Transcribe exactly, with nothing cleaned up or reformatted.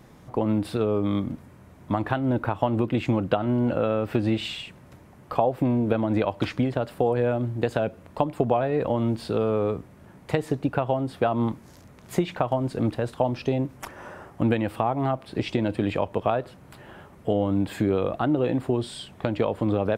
Und ähm, man kann eine Cajon wirklich nur dann äh, für sich kaufen, wenn man sie auch gespielt hat vorher. Deshalb kommt vorbei und äh, testet die Cajons. Wir haben zig Cajons im Testraum stehen. Und wenn ihr Fragen habt, ich stehe natürlich auch bereit. Und für andere Infos könnt ihr auf unserer Website